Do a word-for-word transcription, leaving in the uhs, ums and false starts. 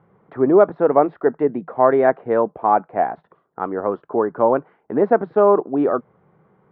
to a new episode of Unscripted, the Cardiac Hill podcast. I'm your host, Corey Cohen. In this episode, we are